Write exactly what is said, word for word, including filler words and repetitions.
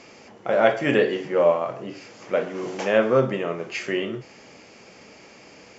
I I feel that if you are if like you never been on a train